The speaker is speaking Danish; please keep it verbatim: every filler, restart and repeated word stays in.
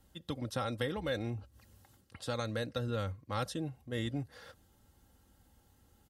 I dokumentaren Valomanden, så er der en mand, der hedder Martin med i den,